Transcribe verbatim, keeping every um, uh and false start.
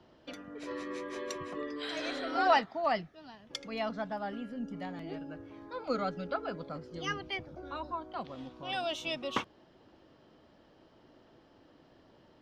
Коль, Коль. Бо я уже дала Лизоньке, да, наверное. Ну, мой родной, давай вот так сделаем. Я вот это. Ага, давай, Мухлана. Я вообще без...